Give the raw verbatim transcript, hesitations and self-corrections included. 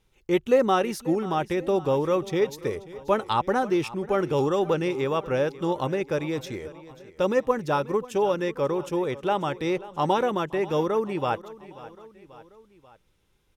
એટલે મારી સ્કૂલ માટે તો ગૌરવ છે જ તે પણ આપણા દેશનું પણ ગૌરવ બને એવા પ્રયત્નો અમે કરીએ છીએ તમે પણ જાગૃત છો અને કરો છો એટલા માટે અમારા માટે ગૌરવની વાત